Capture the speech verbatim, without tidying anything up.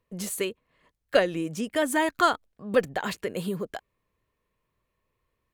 جسے کلیجی کا ذائقہ برداشت نہیں ہوتا۔